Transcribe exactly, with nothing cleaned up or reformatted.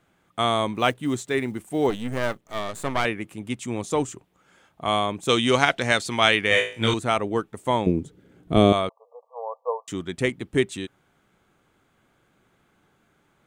um, like you were stating before, you have uh, somebody that can get you on social. Um, so you'll have to have somebody that knows how to work the phones, uh, to take the picture.